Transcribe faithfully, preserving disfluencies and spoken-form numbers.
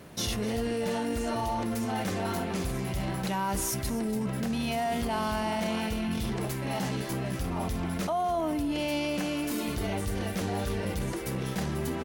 Das tut mir leid. Oh je.